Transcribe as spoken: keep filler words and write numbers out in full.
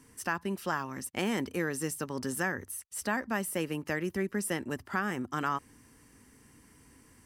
stopping flowers, and irresistible desserts. Start by saving thirty-three percent with Prime on all